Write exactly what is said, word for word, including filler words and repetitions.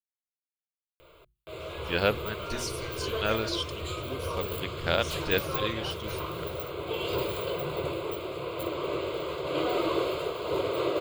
Wir haben ein dysfunktionales Strukturfabrikat der Pflegestufe.